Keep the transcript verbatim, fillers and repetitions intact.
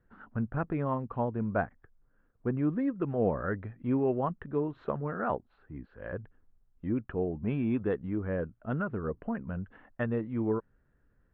when Papillon called him back. "When you leave the morgue, you will want to go somewhere else," he said. "You told me that you had another appointment and that you were